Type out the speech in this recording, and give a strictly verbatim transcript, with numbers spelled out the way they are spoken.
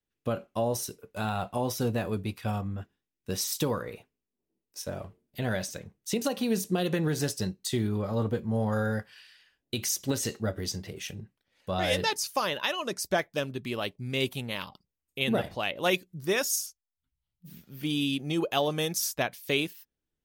but also uh, also that would become the story. So interesting. Seems like he was might have been resistant to a little bit more explicit representation. But right, and that's fine. I don't expect them to be like making out in right. the play. Like this, the new elements that Faith